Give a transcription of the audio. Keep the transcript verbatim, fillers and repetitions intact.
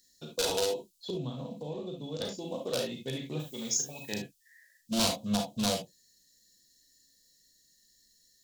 todo suma, ¿no? Todo lo que tú ves suma, pero hay películas que uno dice como que no, no, no.